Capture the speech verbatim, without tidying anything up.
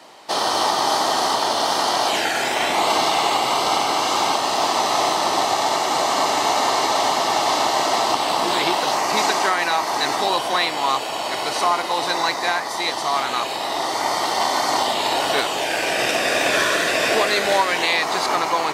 And pull the flame off. If the solder goes in like that, see, it's hot enough. Good. Put any more in there, it's just going to go in.